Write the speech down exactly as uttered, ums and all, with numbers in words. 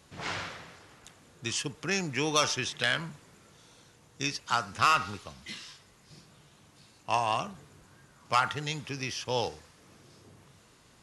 The supreme yoga system is Adhyatmikam, or pertaining to the soul.